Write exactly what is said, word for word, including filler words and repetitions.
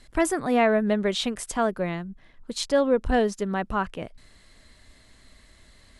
Presently I remembered Shink's telegram, which still reposed in my pocket.